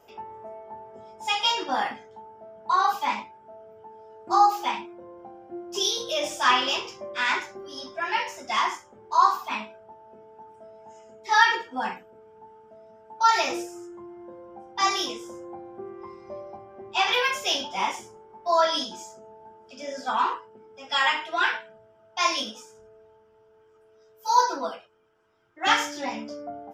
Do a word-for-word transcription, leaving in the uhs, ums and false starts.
Second word, often. Often. T is silent and we pronounce it as often. Third word, police. Police. Everyone say it as police. It is wrong. The correct one, police. Fourth word, restaurant.